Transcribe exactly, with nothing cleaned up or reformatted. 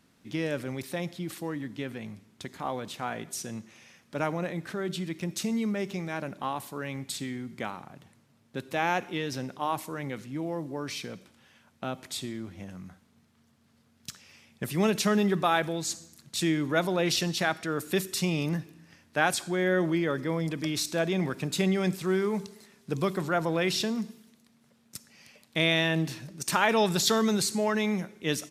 give, and we thank you for your giving to College Heights. And but I want to encourage you to continue making that an offering to God, that that is an offering of your worship up to him. If you want to turn in your Bibles to Revelation chapter fifteen, that's where we are going to be studying. We're continuing through the book of Revelation. And the title of the sermon this morning is